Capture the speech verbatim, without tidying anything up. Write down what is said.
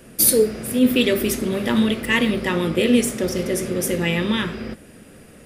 Isso. Sim, filha, eu fiz com muito amor e carinho, tá uma delícia, tenho certeza que você vai amar.